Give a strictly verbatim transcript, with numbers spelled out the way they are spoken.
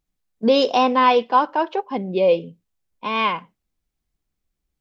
đê en a có cấu trúc hình gì? A.